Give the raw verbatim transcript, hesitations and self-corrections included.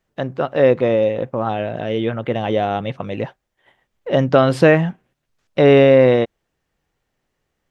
Entonces, que pues, a, a ellos no quieren allá a mi familia. Entonces, eh,